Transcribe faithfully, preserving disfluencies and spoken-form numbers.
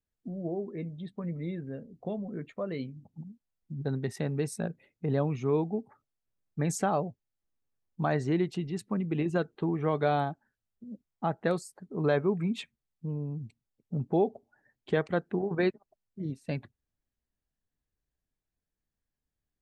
O WoW, ele disponibiliza, como eu te falei, dando bem sendo bem sério, ele é um jogo mensal, mas ele te disponibiliza tu jogar até os- o level vinte um, um pouco, que é para tu ver isso. Hein?